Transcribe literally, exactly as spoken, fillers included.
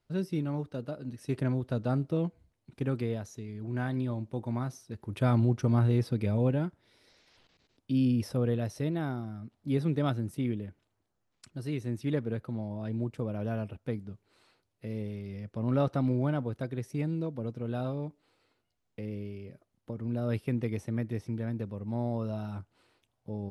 No sé si no me gusta ta- si es que no me gusta tanto. Creo que hace un año o un poco más escuchaba mucho más de eso que ahora. Y sobre la escena, y es un tema sensible. No sé si sensible, pero es como hay mucho para hablar al respecto. Eh, por un lado está muy buena porque está creciendo, por otro lado, eh, por un lado hay gente que se mete simplemente por moda